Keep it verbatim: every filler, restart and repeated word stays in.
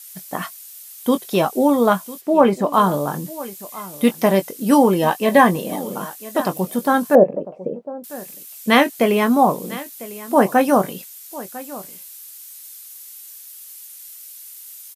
tutkija Ulla, puoliso Allan, tyttäret Julia ja Daniella, jota kutsutaan Pörriksi, näyttelijä Molly, poika Jori.